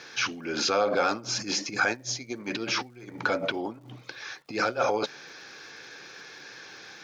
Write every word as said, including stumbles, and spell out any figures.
Schule Sargans ist die einzige Mittelschule im Kanton, die alle Aus